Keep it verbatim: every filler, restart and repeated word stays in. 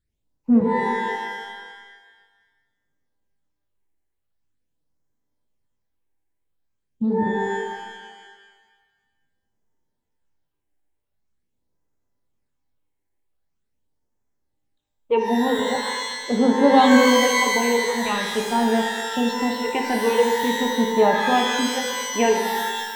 Hı. Hı hı. Ya bu hızlı, hızlı randevularına bayıldım gerçekten ve çalıştığım şirket de böyle bir şeye çok ihtiyaç var. Çünkü ya